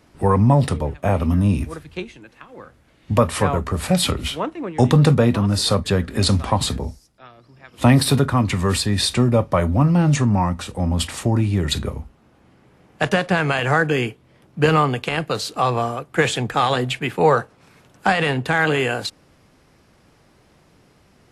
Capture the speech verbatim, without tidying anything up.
or a multiple Adam and Eve. But for their professors, open debate on this subject is impossible, thanks to the controversy stirred up by one man's remarks almost forty years ago. At that time, I'd hardly been on the campus of a Christian college before. I had entirely uh,